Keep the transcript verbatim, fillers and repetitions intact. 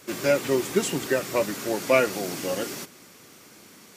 That those this one's got probably four or five holes on it.